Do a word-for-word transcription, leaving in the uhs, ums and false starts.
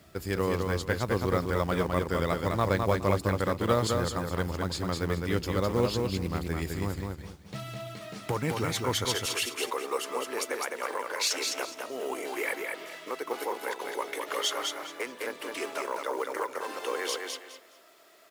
Cielos despejados durante la mayor parte de la jornada. En cuanto a las temperaturas, alcanzaremos máximas de veintiocho grados, mínimas de diecinueve. Poner las cosas en su sitio con los muebles de Baño Roca sienta muy bien. No te conformes con cualquier cosa. Entra en tu tienda Roca o en roca punto es.